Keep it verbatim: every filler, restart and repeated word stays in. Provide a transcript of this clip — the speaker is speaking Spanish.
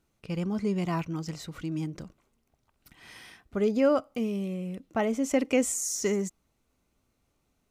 Queremos liberarnos del sufrimiento. Por ello, eh, parece ser que es, es